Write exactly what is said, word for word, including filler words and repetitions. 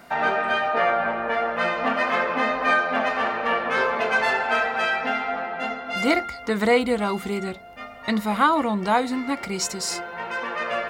Dirk de Wrede Roofridder. Een verhaal rond duizend na Christus.